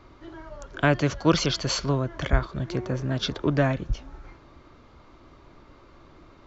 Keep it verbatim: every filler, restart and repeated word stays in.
а ты в курсе что слово трахнуть это значит ударить